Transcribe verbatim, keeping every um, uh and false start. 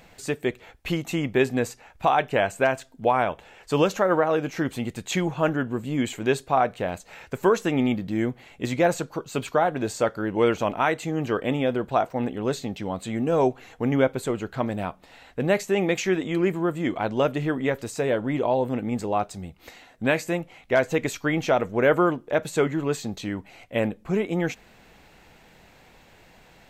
specific P T business podcast. That's wild. So let's try to rally the troops and get to two hundred reviews for this podcast. The first thing you need to do is you got to sub- subscribe to this sucker, whether it's on iTunes or any other platform that you're listening to on, so you know when new episodes are coming out. The next thing, make sure that you leave a review. I'd love to hear what you have to say. I read all of them. It means a lot to me. The next thing, guys, take a screenshot of whatever episode you're listening to and put it in your